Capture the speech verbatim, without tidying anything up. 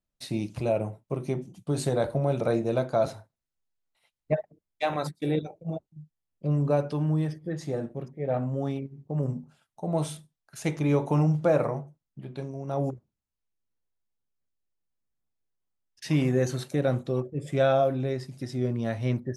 Sí, claro, porque pues era como el rey de la casa. Y además que él era como un gato muy especial porque era muy como un- como s- se crió con un perro. Yo tengo una bu- sí, de esos que eran todos sociables y que si venía gente